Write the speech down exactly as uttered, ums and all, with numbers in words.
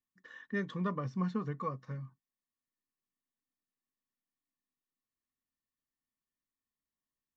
그냥 정답 말씀하셔도 될 것 같아요.